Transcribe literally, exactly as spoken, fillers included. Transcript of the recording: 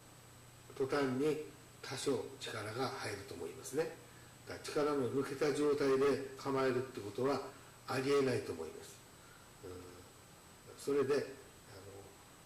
途端に多少力が入ると思いますね。だから力の抜けた状態で構えるってことはありえないと思います。うん、それで